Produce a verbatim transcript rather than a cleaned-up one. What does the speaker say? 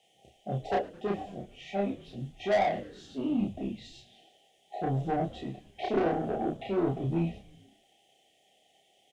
and take different shapes of giant sea beasts who wanted to kill what would kill beneath.